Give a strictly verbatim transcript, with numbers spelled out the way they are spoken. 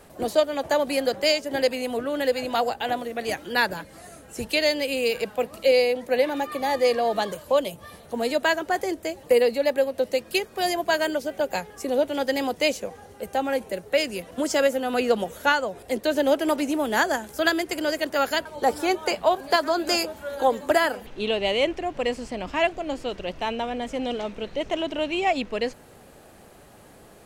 Nosotros no estamos pidiendo techo, no le pedimos luz, no le pedimos agua a la municipalidad, nada. Si quieren, eh, por, eh, un problema más que nada de los bandejones. Como ellos pagan patente, pero yo le pregunto a usted, ¿qué podemos pagar nosotros acá? Si nosotros no tenemos techo, estamos a la intemperie, muchas veces nos hemos ido mojados, entonces nosotros no pedimos nada, solamente que nos dejen trabajar. La gente opta dónde comprar. Y los de adentro, por eso se enojaron con nosotros, andaban haciendo la protesta el otro día y por eso